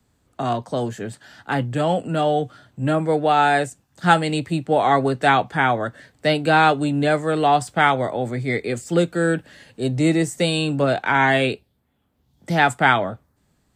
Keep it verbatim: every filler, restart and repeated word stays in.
uh, closures. I don't know number-wise how many people are without power. Thank God we never lost power over here. It flickered, it did its thing, but I have power.